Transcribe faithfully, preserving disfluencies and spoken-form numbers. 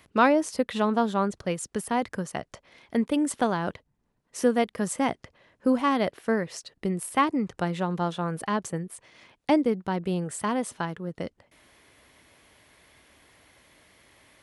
Marius took Jean Valjean's place beside Cosette, and things fell out, so that Cosette, who had at first been saddened by Jean Valjean's absence, ended by being satisfied with it.